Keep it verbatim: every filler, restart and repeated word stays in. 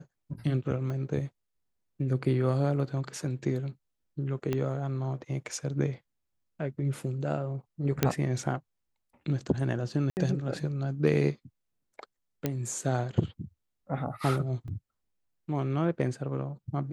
en realmente lo que yo haga lo tengo que sentir. Lo que yo haga no tiene que ser de algo infundado. Yo Ah, crecí en esa, nuestra generación, nuestra eso está bien. generación no es de pensar, Ajá. como, no, no de pensar, pero más